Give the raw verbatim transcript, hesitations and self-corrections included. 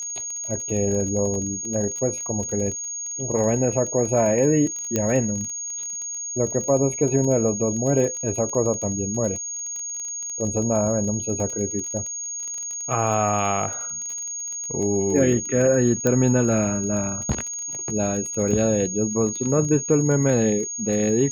a que lo, le, pues como que le roben esa cosa a Eddie y a Venom. Lo que pasa es que si uno de los dos muere, esa cosa también muere. Entonces nada, Venom se sacrifica. Ah. Uh. Y ahí, queda, ahí termina la, la, la historia de ellos. ¿Vos no has visto el meme de, de Eddie